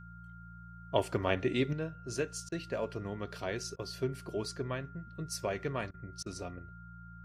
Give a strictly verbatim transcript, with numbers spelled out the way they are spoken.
Auf Gemeindeebene setzt sich der Autonome Kreis aus fünf Großgemeinden und zwei Gemeinden zusammen.